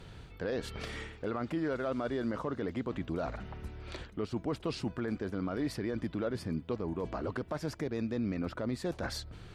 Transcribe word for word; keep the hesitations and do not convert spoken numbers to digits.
tres. El banquillo del Real Madrid es mejor que el equipo titular. Los supuestos suplentes del Madrid serían titulares en toda Europa. Lo que pasa es que venden menos camisetas.